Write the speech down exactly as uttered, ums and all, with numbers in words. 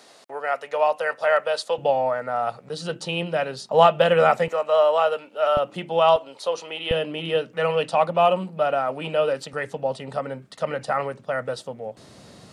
We're going to have to go out there and play our best football. And uh, this is a team that is a lot better than I think a lot of the uh, people out in social media and media, they don't really talk about them. But uh, we know that it's a great football team coming, in, coming to town and we have to play our best football.